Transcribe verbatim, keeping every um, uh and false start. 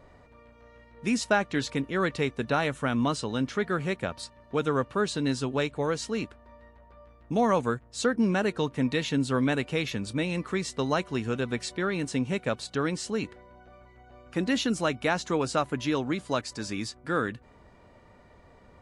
These factors can irritate the diaphragm muscle and trigger hiccups, whether a person is awake or asleep. Moreover, certain medical conditions or medications may increase the likelihood of experiencing hiccups during sleep. Conditions like gastroesophageal reflux disease, G E R D,